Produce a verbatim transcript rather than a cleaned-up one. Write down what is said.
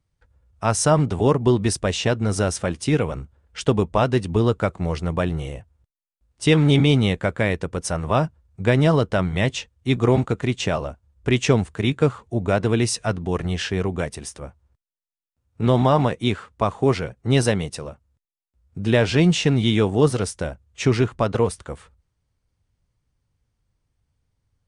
А сам двор был беспощадно заасфальтирован, чтобы падать было как можно больнее. Тем не менее, какая-то пацанва гоняла там мяч и громко кричала, причем в криках угадывались отборнейшие ругательства. Но мама их, похоже, не заметила. Для женщин ее возраста, чужих подростков,